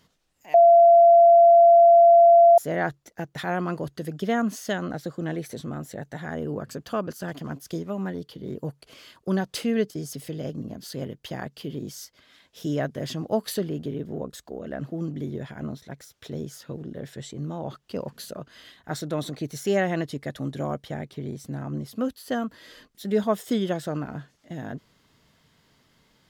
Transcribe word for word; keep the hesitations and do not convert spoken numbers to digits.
Att, att här har man gått över gränsen, alltså journalister som anser att det här är oacceptabelt, så här kan man inte skriva om Marie Curie. Och, och naturligtvis i förläggningen så är det Pierre Curies heder som också ligger i vågskålen. Hon blir ju här någon slags placeholder för sin make också. Alltså de som kritiserar henne tycker att hon drar Pierre Curies namn i smutsen. Så du har fyra sådana. Eh.